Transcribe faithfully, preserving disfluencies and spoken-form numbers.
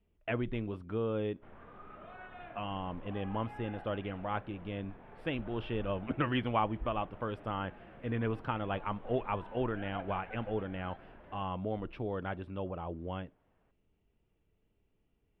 everything was good. Um, and then months in, it started getting rocky again. Same bullshit of the reason why we fell out the first time. And then it was kind of like I'm o- I was older now. Well, I am older now, uh, more mature, and I just know what I want.